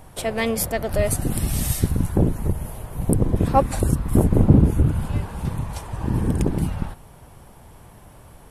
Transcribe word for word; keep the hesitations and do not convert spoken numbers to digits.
Siadanie niestety to jest hop.